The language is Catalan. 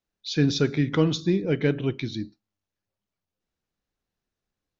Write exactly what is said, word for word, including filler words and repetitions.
Sense que hi consti aquest requisit.